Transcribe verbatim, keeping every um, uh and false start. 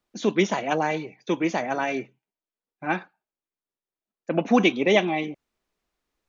สุดวิสัยอะไร สุดวิสัยอะไร ฮะ จะมาพูดอย่างงี้ได้ยังไง?